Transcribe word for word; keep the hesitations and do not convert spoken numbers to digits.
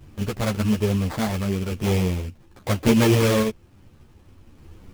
untuk para transmitir un mensaje, ¿no? Yo creo que cualquier medio